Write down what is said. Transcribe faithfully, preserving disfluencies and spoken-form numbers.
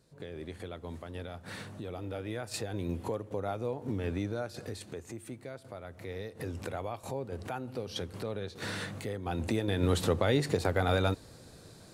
que dirige la compañera Yolanda Díaz, se han incorporado medidas específicas para que el trabajo de tantos sectores que mantienen nuestro país, que sacan adelante